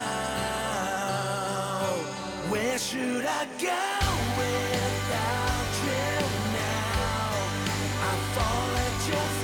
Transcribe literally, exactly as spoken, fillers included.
Where should I go without you now? I fall at your feet.